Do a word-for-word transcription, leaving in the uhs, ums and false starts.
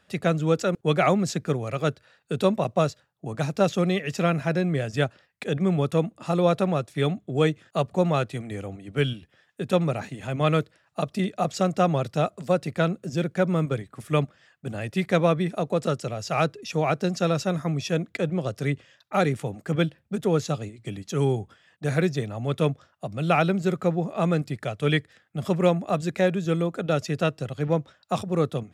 እቲ ካን ዝወፀ ወግዓዊ ምስክር ወረቐት እቶም ጳጳስ ወጋሕታ ሶኒ عشرين وواحد ሚያዝያ ቅድሚ ሞቶም ሃልዋቶም ኣጥፍዮም ወይ ኣብ ኮማ ኣትዮም ነይሮም ይብል እቶም መራሒ ሃይማኖት ኣብቲ ኣብ ሳንታ ማርታ ቫቲካን ዝርከብ መንበሪ ክፍሎም ብናይቲ ከባቢ ኣቆጻጽራ ሰዓት ሸውዓተ ሰላሳን ሓሙሽተን ቅድሚ ቀትሪ ዓሪፎም ክብል ብተወሳኺ ገሊጹ ድሕሪ ዜና ሞቶም ኣብ መላእ ዓለም ዝርከቡ ኣመንቲ ካቶሊክ ንኽብሮም ኣብ ዝካየዱ ዘለዉ ቅዳሴታት ተረኺቦም ኣኽብሮቶም